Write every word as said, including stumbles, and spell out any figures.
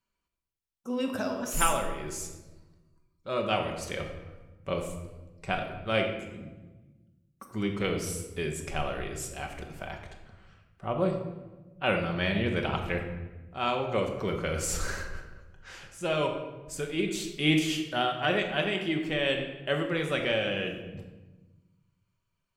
Glucose. Calories. Oh, that works too. Both. Cal- like, glucose is calories after the fact. Probably. I don't know, man. You're the doctor. Uh, we'll go with glucose. so, so each, each, uh, I think, I think you can, everybody's like a